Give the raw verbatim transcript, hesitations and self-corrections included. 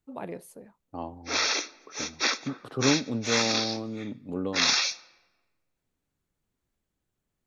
말이었어요. 아 그래요. 음 졸음 운전은 물론